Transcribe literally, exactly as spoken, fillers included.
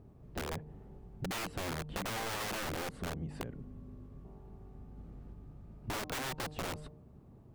で B さんは気が悪い様子を見せる。仲間たちは